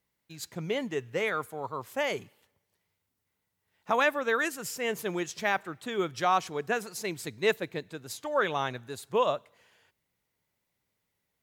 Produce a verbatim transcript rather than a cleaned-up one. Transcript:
she's commended there for her faith. However, there is a sense in which chapter two of Joshua doesn't seem significant to the storyline of this book.